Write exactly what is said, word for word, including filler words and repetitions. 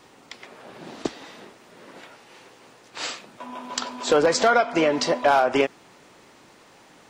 So as I start up the, uh, the